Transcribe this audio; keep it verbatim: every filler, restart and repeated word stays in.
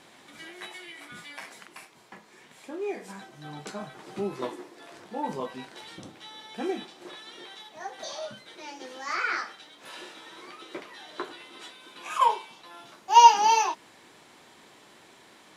Come here. No, come. Move, love. Move, lovey. Come here. Okay. And wow.